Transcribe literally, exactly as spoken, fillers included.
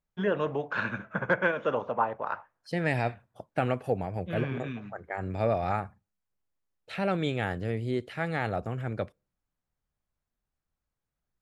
เลือกโน้ตบุ๊กสะดวกสบายกว่าใช่ไหมครับสำหรับผมอ่ะผมอืก็เลือกโน้ตมอืมบุ๊กเหมือนกันเพราะแบบว่าถ้าเรามีงานใช่ไหมพี่ถ้างานเราต้องทำกับ